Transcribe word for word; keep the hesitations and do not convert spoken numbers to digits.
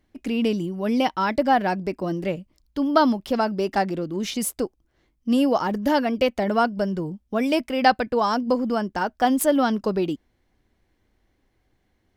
ಕ್ರೀಡೆಲಿ ಒಳ್ಳೆ ಆಟಗಾರ್ರಾಗ್ಬೇಕು ಅಂದ್ರೆ ತುಂಬಾ ಮುಖ್ಯವಾಗ್ ಬೇಕಾಗಿರೋದು ಶಿಸ್ತು. ನೀವು ಅರ್ಧ ಗಂಟೆ ತಡವಾಗ್ ಬಂದು ಒಳ್ಳೆ ಕ್ರೀಡಾಪಟು ಆಗ್ಬಹುದು ಅಂತ ಕನ್ಸಲ್ಲೂ ಅನ್ಕೋಬೇಡಿ.